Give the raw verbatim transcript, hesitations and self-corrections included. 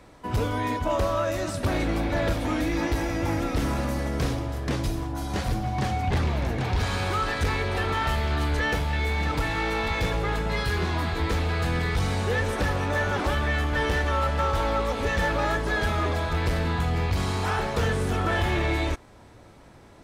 Hurry, boy is waiting there for you. Gonna take the light and take me away from you. There's nothing that a hundred men or more could ever do. I bless the rain.